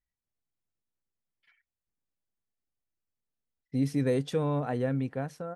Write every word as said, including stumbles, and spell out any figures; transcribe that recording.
Sí, sí, de hecho, allá en mi casa